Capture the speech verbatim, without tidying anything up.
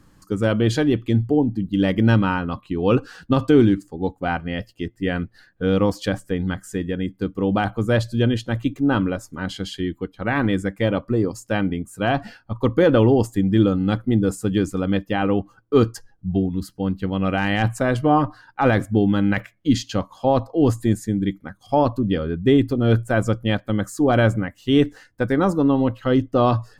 közelbe, és egyébként pontügyileg nem állnak jól, na tőlük fogok várni egy-két ilyen Ross Chastaint megszégyenítő próbálkozást, ugyanis nekik nem lesz más esélyük, hogyha ránézek erre a playoff standingsre, akkor például Austin Dillonnak mindössze a győzelemért járó öt bónuszpontja van a rájátszásban, Alex Bowmannek is csak hat, Austin Cindricnek hat, ugye, hogy a Dayton ötszázat nyerte, meg Suáreznek hét, tehát én azt gondolom, hogy ha itt a